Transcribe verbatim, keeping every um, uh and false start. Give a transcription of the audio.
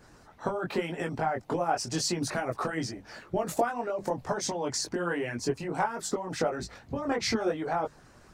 hurricane impact glass. It just seems kind of crazy. One final note from personal experience: if you have storm shutters, you want to make sure that you have